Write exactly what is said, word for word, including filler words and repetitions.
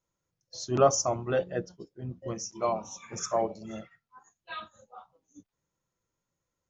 Cela semblait être une coïncidence extraordinaire.